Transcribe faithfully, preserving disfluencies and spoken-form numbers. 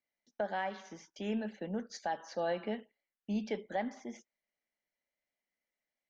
Der Bereich Systeme für Nutzfahrzeuge bietet Bremssysteme